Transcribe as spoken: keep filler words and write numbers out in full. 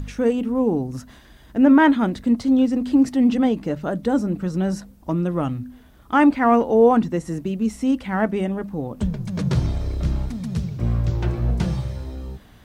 trade rules. And the manhunt continues in Kingston, Jamaica for a dozen prisoners on the run. I'm Carol Orr and this is B B C Caribbean Report.